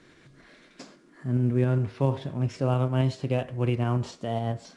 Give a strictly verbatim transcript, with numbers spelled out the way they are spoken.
And we unfortunately still haven't managed to get Woody downstairs.